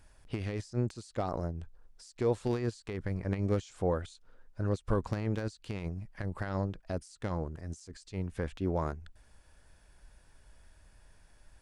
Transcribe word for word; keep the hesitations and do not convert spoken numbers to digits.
He hastened to Scotland, skillfully escaping an English force, and was proclaimed as king and crowned at Scone in sixteen fifty-one.